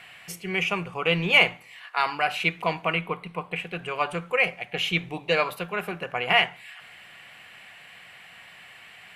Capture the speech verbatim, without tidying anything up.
Estimation ধরে নিয়ে আমরা শিপ কোম্পানির কর্তৃপক্ষের সাথে যোগাযোগ করে একটা শিপ বুক দেওয়ার ব্যবস্থা করে ফেলতে পারি। হ্যাঁ,